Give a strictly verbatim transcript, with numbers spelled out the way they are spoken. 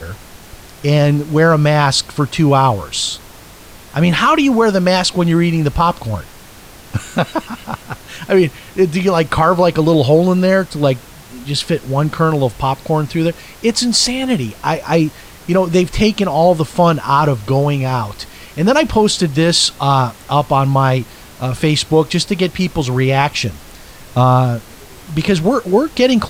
and wear a mask for two hours. I mean, how do you wear the mask when you're eating the popcorn? I mean, do you like carve like a little hole in there to like just fit one kernel of popcorn through there? It's insanity. I, I you know, they've taken all the fun out of going out. And then I posted this uh, up on my uh, Facebook just to get people's reaction. Uh, because we're we're getting close